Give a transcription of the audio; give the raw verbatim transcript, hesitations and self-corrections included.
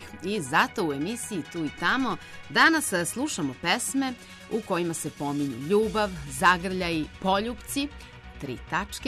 I zato u emisiji Tu i tamo danas slušamo pesme u kojima se pominju ljubav, zagrljaji, poljupci, tri tačke